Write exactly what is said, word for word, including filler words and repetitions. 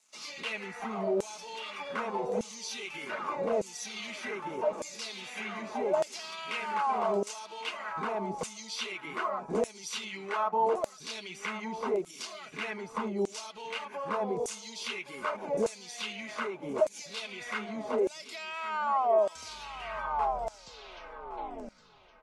Let me see you wobble. Let me see you shake it. Let me see you shake it. Let me see you shake it. Let me see you wobble. Let me see you shake it. Let me see you wobble. Let me see you shake it. Let me see you wobble. Let me see you shake it. Let me see you shake it. Let me see you shake it.